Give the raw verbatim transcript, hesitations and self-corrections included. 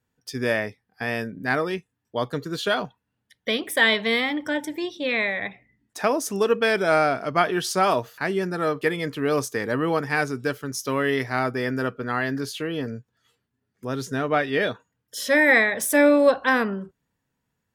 today. And Natalie, welcome to the show. Thanks, Ivan. Glad to be here. Tell us a little bit uh, about yourself, how you ended up getting into real estate. Everyone has a different story, how they ended up in our industry, and let us know about you. Sure. So um,